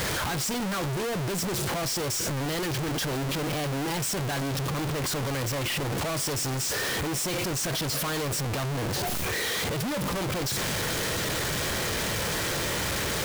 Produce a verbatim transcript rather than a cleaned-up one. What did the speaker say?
I've seen how their business process management tool can add massive value to complex organizational processes in sectors such as finance and government. If you have complex